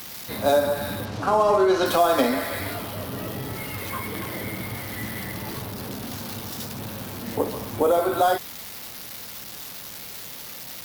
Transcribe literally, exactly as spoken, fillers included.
Uh, how are we with the timing? What, what I would like